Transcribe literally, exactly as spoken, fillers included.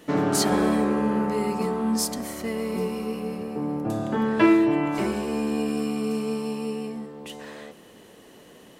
Time begins to fade, age